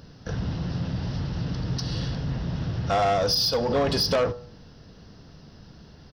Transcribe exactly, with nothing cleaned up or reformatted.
Uh, so we're going to start